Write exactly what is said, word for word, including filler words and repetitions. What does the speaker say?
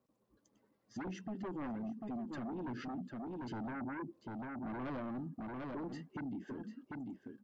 Sie spielte Rollen in tamilischen, tamilischen, Telugu, Malayalam, Malayalam und Hindi-Film.